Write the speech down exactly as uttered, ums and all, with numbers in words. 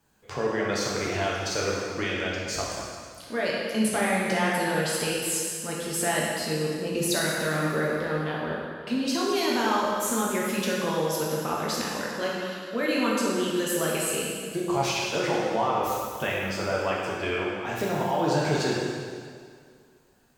program that somebody has instead of reinventing something. Right. Inspiring dads in other states, like you said, to maybe start up their own group, their own network. Can you tell me about some of your future goals with the Fathers Network? Like, where do you want to leave this legacy? Good question. There's a lot of things that I'd like to do. I think I'm always interested